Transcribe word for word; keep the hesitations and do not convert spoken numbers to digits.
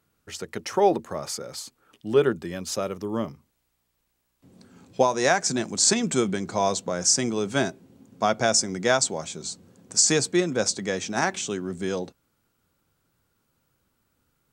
that control the process littered the inside of the room. While the accident would seem to have been caused by a single event, bypassing the gas washes, the C S B investigation actually revealed